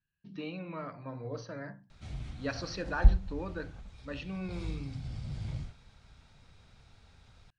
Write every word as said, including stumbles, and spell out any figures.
tem uma, uma moça, né? E a sociedade toda, imagina um,